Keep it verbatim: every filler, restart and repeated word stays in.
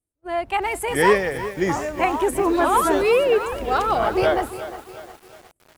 Uh, can I say yeah, something? Yeah, yeah, please. Thank you so much. Oh, sweet. Wow.